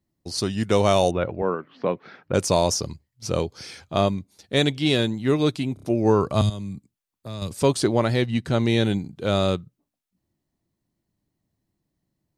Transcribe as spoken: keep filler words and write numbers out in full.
So you know how all that works. So that's awesome. So, um, and again, you're looking for um, uh, folks that want to have you come in and uh,